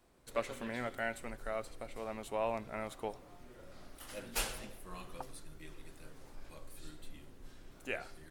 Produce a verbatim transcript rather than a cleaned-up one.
Special for me. My parents were in the crowd, so special to them as well, and, and it was cool. And did you think Voronkov was going to be able to get that puck through to you? Yeah.